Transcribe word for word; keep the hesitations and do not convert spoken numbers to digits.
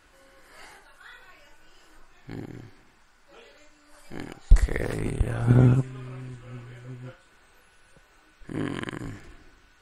Okay. Um, hmm.